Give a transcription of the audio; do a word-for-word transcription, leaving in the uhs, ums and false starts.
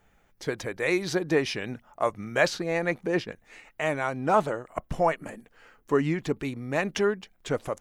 to today's edition of Messianic Vision and another appointment for you to be mentored to fulfill